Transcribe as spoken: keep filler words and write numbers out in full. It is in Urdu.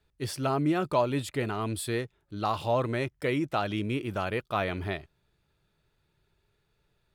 اسلامیہ کالج کے نام سے لاہور میں کئی تعلیمی ادارے قائم ہیں۔